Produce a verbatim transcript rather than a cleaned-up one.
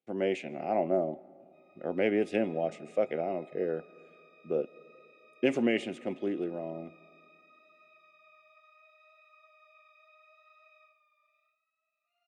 information. I don't know. Or maybe it's him watching. Fuck it, I don't care. But information is completely wrong.